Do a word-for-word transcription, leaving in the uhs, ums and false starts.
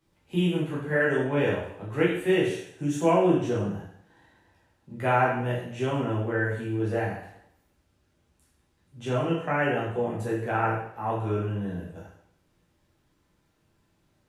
He even prepared a whale, a great fish, who swallowed Jonah. God met Jonah where he was at. Jonah cried uncle and said, God, I'll go to Nineveh.